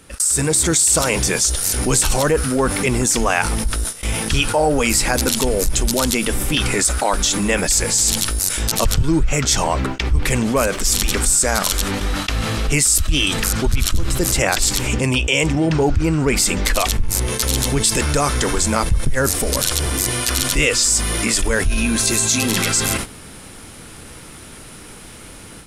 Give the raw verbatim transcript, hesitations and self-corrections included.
A sinister scientist was hard at work in his lab. He always had the goal to one day defeat his arch nemesis, a blue hedgehog who can run at the speed of sound. His speed would be put to the test in the annual Mobian Racing Cup, which the Doctor was not prepared for. This is where he used his genius.